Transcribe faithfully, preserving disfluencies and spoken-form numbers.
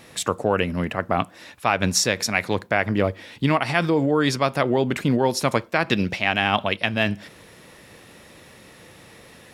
recording and we talked about five and six, and I could look back and be like, you know what, I had the worries about that world between worlds stuff, like that didn't pan out, like, and then